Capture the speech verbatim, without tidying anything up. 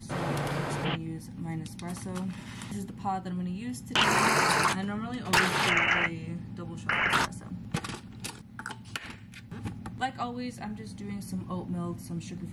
So I'm going to use my Nespresso. This is the pod that I'm going to use today. I normally always do a double shot espresso. Like always, I'm just doing some oat milk, some sugar